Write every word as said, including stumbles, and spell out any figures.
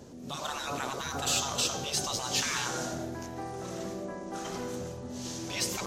Добре не пригадати, що, що піст означає. Піст